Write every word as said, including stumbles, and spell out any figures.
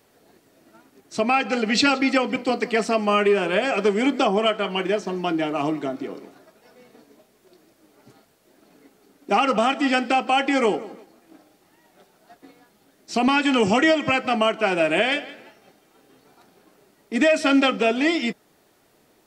ಸಮಾಜದಲ್ಲಿ ವಿಷ ಬೀಜ ಬಿತ್ತುವಂತ ಕೆಲಸ ಮಾಡಿದ್ದಾರೆ, ಅದರ ವಿರುದ್ಧ ಹೋರಾಟ ಮಾಡಿದ್ದಾರೆ ಸನ್ಮಾನ್ಯ ರಾಹುಲ್ ಗಾಂಧಿ ಅವರು. ಯಾರು ಭಾರತೀಯ ಜನತಾ ಪಾರ್ಟಿಯವರು ಸಮಾಜವನ್ನು ಹೊಡೆಯಲು ಪ್ರಯತ್ನ ಮಾಡ್ತಾ ಇದ್ದಾರೆ, ಇದೇ ಸಂದರ್ಭದಲ್ಲಿ